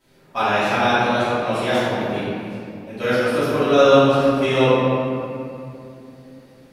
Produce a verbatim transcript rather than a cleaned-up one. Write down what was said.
para dejar a todas las tecnologías competir. Entonces, nosotros por un lado hemos ejercido